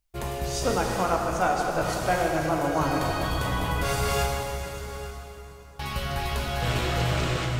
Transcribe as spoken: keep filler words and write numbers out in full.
Still not caught up with us, but that's better than level one.